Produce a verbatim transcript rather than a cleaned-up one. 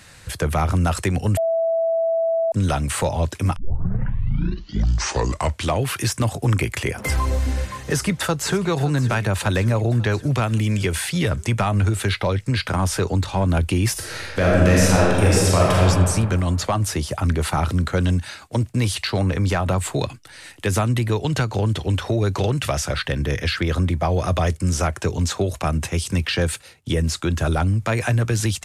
waren nach dem Unfall lang vor Ort im Unfallablauf ist noch ungeklärt. Es gibt Verzögerungen bei der Verlängerung der U-Bahn-Linie vier. Die Bahnhöfe Stoltenstraße und Horner Geest werden deshalb erst zweitausendsiebenundzwanzig angefahren können und nicht schon im Jahr davor. Der sandige Untergrund und hohe Grundwasserstände erschweren die Bauarbeiten, sagte uns Hochbahntechnikchef Jens Günther Lang bei einer Besichtigung